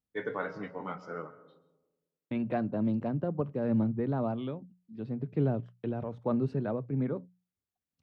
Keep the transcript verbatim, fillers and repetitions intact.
¿Qué te parece mi forma de hacerlo? Me encanta, me encanta porque además de lavarlo, yo siento que el, ar- el arroz cuando se lava primero